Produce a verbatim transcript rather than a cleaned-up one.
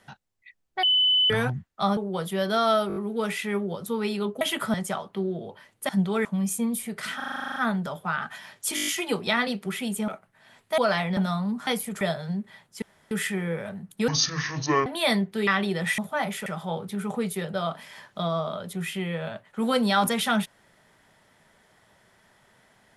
呃，我觉得如果是我作为一个观视客的角度，在很多人重新去看的话，其实是有压力，不是一件事儿。但过来人能再去人，就就是尤其是在面对压力的时坏时候，就是会觉得，呃，就是如果你要在上